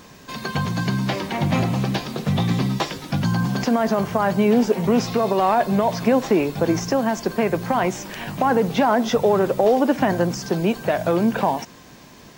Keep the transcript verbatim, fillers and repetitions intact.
Tonight on five News, Bruce Grobbelaar not guilty, but he still has to pay the price, why the judge ordered all the defendants to meet their own costs.